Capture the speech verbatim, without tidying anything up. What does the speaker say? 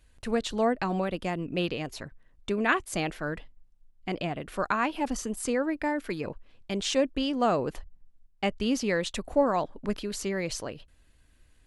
To which Lord Elmwood again made answer, "Do not, Sandford," and added, "for I have a sincere regard for you, and should be loath, at these years, to quarrel with you seriously."